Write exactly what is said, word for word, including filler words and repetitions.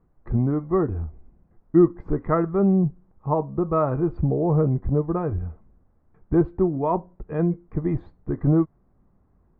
Knubbel. Uksekalven hadde bare små hønknubler. Det sto att en kvisteknubb